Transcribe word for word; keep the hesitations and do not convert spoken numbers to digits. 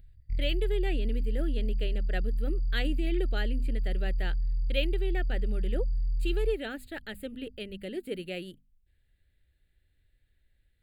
రెండువేల ఎనిమిదిలో ఎన్నికైన ప్రభుత్వం ఐదేళ్లు పాలించిన తర్వాత రెండువేల పదమూడులో చివరి రాష్ట్ర అసెంబ్లీ ఎన్నికలు జరిగాయి.